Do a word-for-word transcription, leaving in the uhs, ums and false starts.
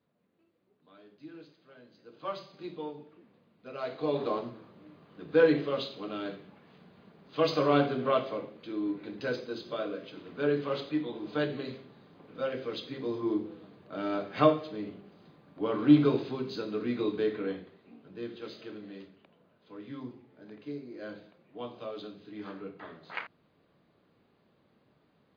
My dearest friends, the first people that I called on, the very first when I first arrived in Bradford to contest this by-election, the very first people who fed me, the very first people who uh, helped me were Regal Foods and the Regal Bakery, and they've just given me, for you and the K E F, one thousand three hundred pounds.